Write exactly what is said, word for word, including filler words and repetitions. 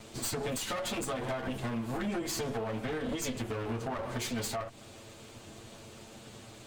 So constructions like that become really simple and very easy to build with what Christian is talking about.